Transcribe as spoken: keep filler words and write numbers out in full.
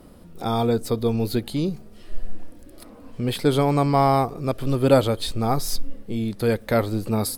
Ale co do muzyki, myślę, że ona ma na pewno wyrażać nas i to, jak każdy z nas